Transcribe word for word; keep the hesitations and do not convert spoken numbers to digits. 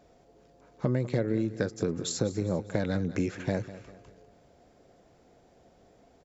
How many calories does the serving of Kai Lan beef have?